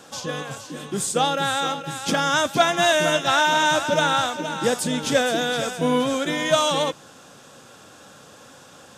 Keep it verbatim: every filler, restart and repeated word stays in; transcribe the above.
دوست دارم کفن قبرم یه تیکه بوری و